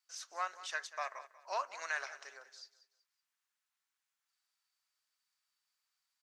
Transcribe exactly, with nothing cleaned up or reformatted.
Swan y Jack Sparrow, o ninguna de las anteriores.